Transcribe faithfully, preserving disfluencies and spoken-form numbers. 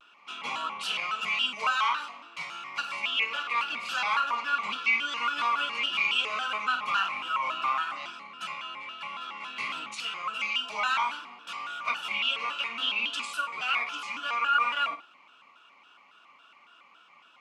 Tell me why I feel like I can fly. I wanna be doing everything out of my mind. Tell me why I feel like I need you so bad. 'Cause you know